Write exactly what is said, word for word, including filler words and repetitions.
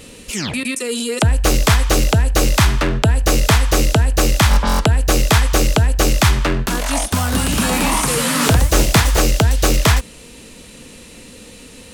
You, you say you like it, like it, like it, like it, like it, like it, like it, like it, like it. I just wanna hear you say you like it, like it, like it, like it.